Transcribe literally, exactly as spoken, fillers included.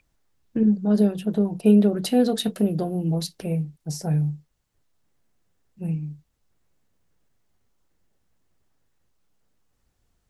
음, 맞아요. 저도 개인적으로 최윤석 셰프님 너무 멋있게 봤어요. 네.